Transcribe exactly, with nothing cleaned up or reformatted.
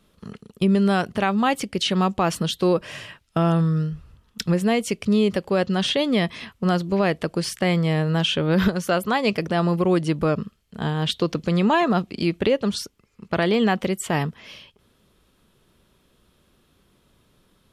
именно травматика чем опасна, что... Вы знаете, к ней такое отношение, у нас бывает такое состояние нашего сознания, когда мы вроде бы что-то понимаем, и при этом параллельно отрицаем.